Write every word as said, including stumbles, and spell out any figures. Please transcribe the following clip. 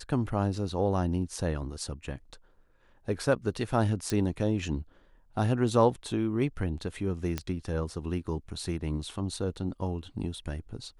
comprises all I need say on the subject, except that if I had seen occasion, I had resolved to reprint a few of these details of legal proceedings from certain old newspapers.